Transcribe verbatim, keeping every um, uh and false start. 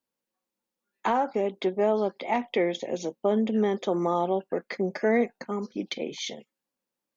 Aga developed actors as a fundamental model for concurrent computation.